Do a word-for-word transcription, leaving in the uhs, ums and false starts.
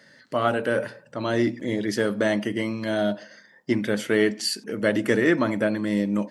පාරට තමයි reserve bank එකෙන් ඉන්ට්‍රස්ට් රේට්ස් වැඩි කරේ. මම හිතන්නේ මේ